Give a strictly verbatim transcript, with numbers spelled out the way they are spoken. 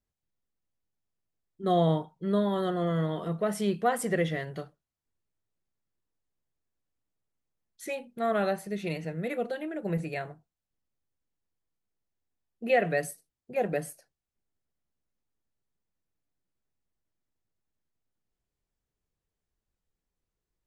No, no, no, no, no, no, quasi, quasi trecento. Sì, no, no, la seta cinese. Non mi ricordo nemmeno come si chiama. Gearbest. Gearbest.